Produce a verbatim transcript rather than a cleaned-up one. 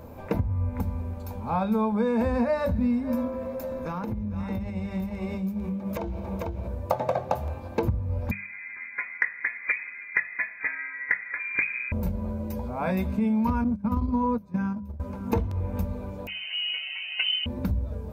Hallowed be thy name. Thy kingdom come, O Jah.